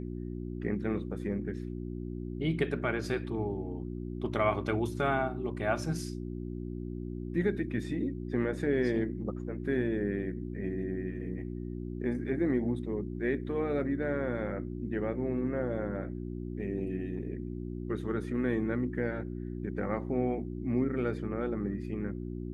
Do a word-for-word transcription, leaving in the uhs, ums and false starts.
que entren los pacientes. ¿Y qué te parece tu, tu trabajo? ¿Te gusta lo que haces? Fíjate que sí, se me hace Sí. bastante, eh, es, es de mi gusto. De toda la vida llevado una, eh, pues ahora sí, una dinámica de trabajo muy relacionada a la medicina.